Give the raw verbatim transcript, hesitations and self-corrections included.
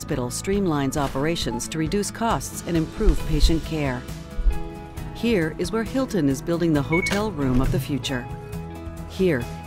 hospital streamlines operations to reduce costs and improve patient care. Here is where Hilton is building the hotel room of the future. Here,